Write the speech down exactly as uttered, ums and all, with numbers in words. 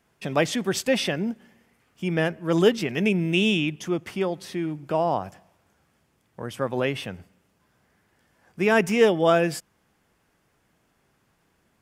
By superstition, he meant religion, any need to appeal to God or his revelation. The idea was